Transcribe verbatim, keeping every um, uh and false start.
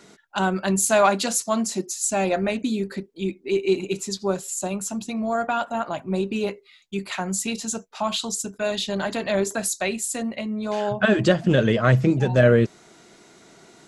Um, and so I just wanted to say, and maybe you could, you, it, it is worth saying something more about that. Like maybe it, you can see it as a partial subversion. I don't know. Is there space in, in your? Oh, definitely. I think yeah. that there is